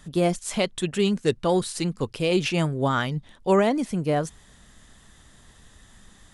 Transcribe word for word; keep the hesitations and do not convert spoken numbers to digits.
Guests had to drink the toasting Caucasian wine or anything else